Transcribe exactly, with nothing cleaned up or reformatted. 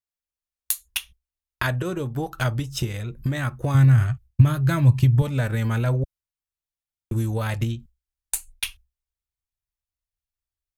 Adodo bok abichel me akwana magamo kibod la rema la wi wadi.